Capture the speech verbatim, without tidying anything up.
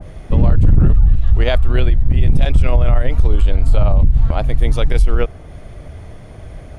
the larger group, we have to really be intentional in our inclusion. So I think things like this are really